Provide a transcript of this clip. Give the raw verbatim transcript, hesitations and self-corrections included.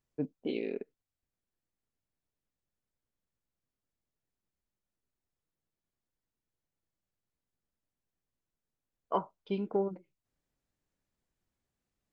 っていう。あ、銀行で。